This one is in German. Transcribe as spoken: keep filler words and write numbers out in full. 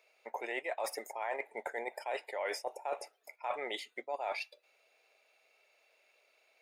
ein Kollege aus dem Vereinigten Königreich geäußert hat, haben mich überrascht.